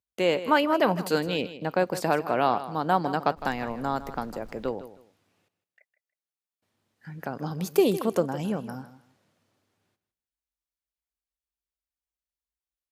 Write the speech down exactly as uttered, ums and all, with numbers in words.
で、まあ今でも普通に仲良くしてはるから、まあ何もなかったんやろうなって感じやけど、なんかまあ見ていいことないよな。